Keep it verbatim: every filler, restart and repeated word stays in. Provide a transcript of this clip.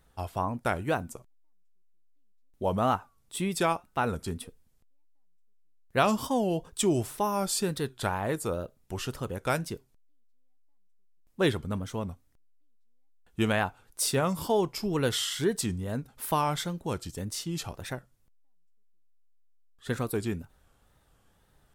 把房带院子。我们啊居家搬了进去，然后就发现这宅子不是特别干净。为什么那么说呢？因为啊前后住了十几年，发生过几件蹊跷的事儿。先说最近的，